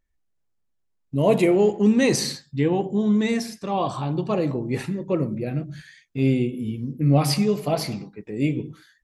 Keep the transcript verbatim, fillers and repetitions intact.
No, llevo un mes, llevo un mes trabajando para el gobierno colombiano, eh, y no ha sido fácil, lo que te digo.